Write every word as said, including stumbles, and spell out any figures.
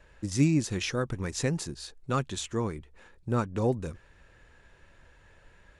Disease has sharpened my senses, not destroyed, not dulled them.